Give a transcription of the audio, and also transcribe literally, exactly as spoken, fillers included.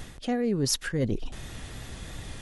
Carrie was pretty.